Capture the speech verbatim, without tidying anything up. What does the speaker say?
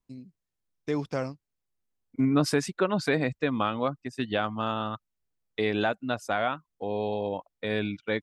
Mm, ¿Te gustaron? No sé si conoces este manga que se llama el Atna Saga o el Red